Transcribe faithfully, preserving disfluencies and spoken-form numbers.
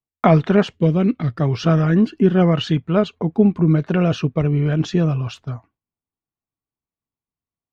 Altres poden a causar danys irreversibles o comprometre la supervivència de l'hoste.